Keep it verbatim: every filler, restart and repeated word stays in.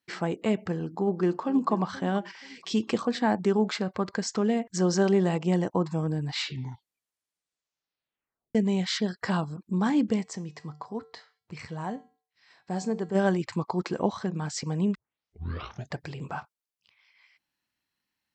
אפל, גוגל, כל מקום אחר, כי ככל שהדירוג של הפודקאסט עולה, זה עוזר לי להגיע לעוד ועוד אנשים. ניישר קו, מהי בעצם התמכרות בכלל? ואז נדבר על התמכרות לאוכל, מה הסימנים, ואיך מטפלים בה.